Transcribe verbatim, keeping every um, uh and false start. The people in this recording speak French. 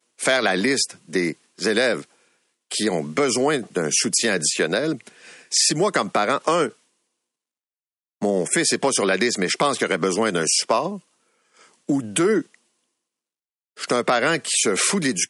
faire la liste des élèves qui ont besoin d'un soutien additionnel, si moi, comme parent, un, mon fils n'est pas sur la liste, mais je pense qu'il aurait besoin d'un support, ou deux, je suis un parent qui se fout de l'éducation